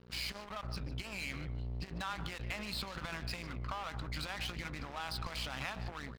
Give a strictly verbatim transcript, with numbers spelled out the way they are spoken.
showed up to the game did not get any sort of entertainment product, which was actually going to be the last question I had for you.